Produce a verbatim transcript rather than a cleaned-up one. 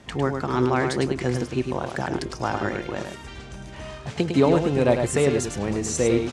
to work on, largely because of the people I've gotten to collaborate with. I think the only thing that I could say at this point is say